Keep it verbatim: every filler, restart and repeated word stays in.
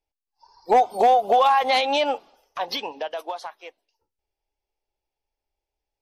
Gua, gua, gua hanya ingin anjing dada gua sakit.